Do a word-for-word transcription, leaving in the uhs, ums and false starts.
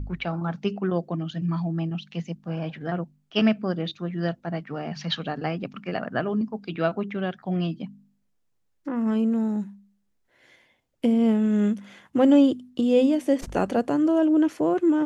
escuchado un artículo o conoces más o menos qué se puede ayudar o qué me podrías tú ayudar para yo asesorarla a ella, porque la verdad lo único que yo hago es llorar con ella. Ay, no. Em, bueno, ¿y, y ella se está tratando de alguna forma?